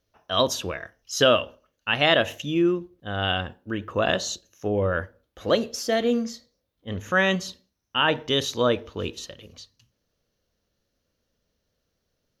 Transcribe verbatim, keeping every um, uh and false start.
elsewhere. So I had a few uh, requests for plate settings, and friends, I dislike plate settings.